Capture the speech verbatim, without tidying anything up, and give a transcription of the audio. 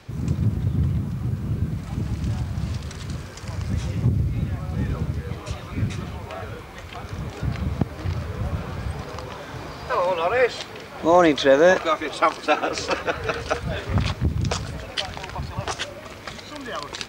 Hello, Norris. Morning, Trevor. Look off your top tars. Sunday hours.